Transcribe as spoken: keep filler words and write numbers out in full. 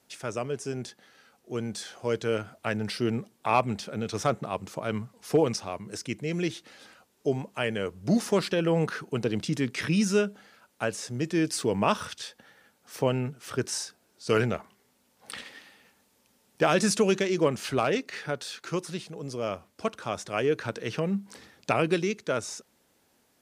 versammelt sind und heute einen schönen Abend, einen interessanten Abend vor allem vor uns haben. Es geht nämlich um eine Buchvorstellung unter dem Titel Krise als Mittel zur Macht von Fritz Söllner. Der Althistoriker Egon Fleig hat kürzlich in unserer Podcast-Reihe Kat Echon dargelegt, dass